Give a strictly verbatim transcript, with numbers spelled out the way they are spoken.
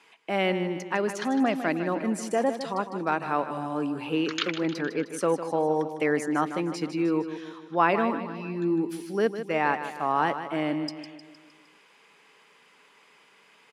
And I was telling my friend, you know, instead of talking about how, oh, you hate the winter, it's so cold, there's nothing to do, why don't you flip that thought and